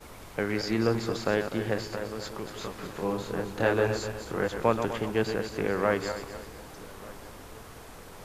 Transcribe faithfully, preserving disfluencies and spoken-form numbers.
A resilient society has diverse groups of peoples and talents to respond to changes as they arise.